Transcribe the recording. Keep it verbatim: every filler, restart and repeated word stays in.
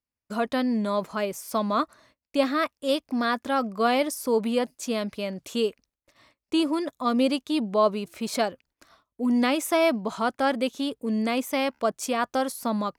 विघटन नभएसम्म त्यहाँ एक मात्र गैर सोभियत च्याम्पियन थिए, ती हुन् अमेरिकी बबी फिसर, उन्नाइस सय बहत्तरदेखि उन्नाइस सय पच्यात्तरसम्म।